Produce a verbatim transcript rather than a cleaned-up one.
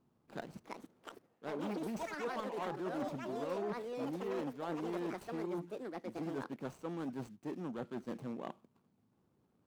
Cut. Right, we, we still have our ability to grow near and draw near to Jesus because someone just didn't represent him well.